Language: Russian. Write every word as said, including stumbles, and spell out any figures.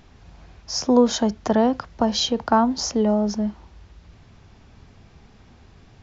слушать трек по щекам слезы